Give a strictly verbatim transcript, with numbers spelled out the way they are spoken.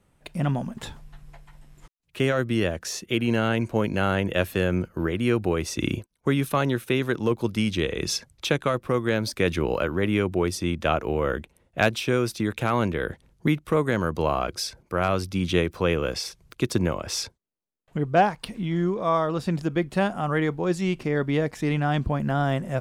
In a moment. K R B X eighty-nine point nine F M Radio Boise, where you find your favorite local D Js. Check our program schedule at radio boise dot org. Add shows to your calendar. Read programmer blogs. Browse D J playlists. Get to know us. We're back. You are listening to The Big Tent on Radio Boise, K R B X eighty-nine point nine F